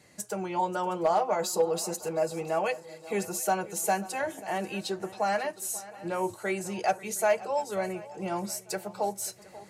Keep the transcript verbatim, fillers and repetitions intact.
System we all know and love, our solar system as we know it. Here's the sun at the center and each of the planets. No crazy epicycles or any, you know, difficult